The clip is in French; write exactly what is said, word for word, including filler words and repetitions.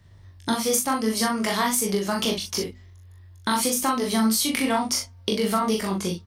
Un festin de viande grasse et de vin capiteux. Un festin de viande succulente et de vin décanté.